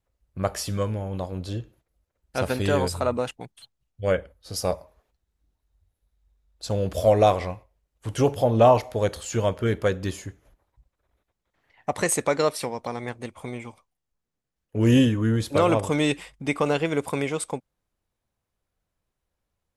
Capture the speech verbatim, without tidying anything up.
maximum, hein, on arrondit. À Ça vingt fait... heures, on euh, sera là-bas, je pense. Ouais, c'est ça. Si on prend large, hein. Faut toujours prendre large pour être sûr un peu et pas être déçu. Après, c'est pas grave si on va pas à la mer dès le premier jour. Oui, oui, oui, c'est pas Non, le grave. premier, dès qu'on arrive le premier jour, ce qu'on